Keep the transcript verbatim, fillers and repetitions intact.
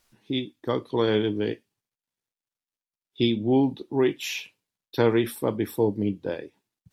he calculated that he would reach Tarifa before midday.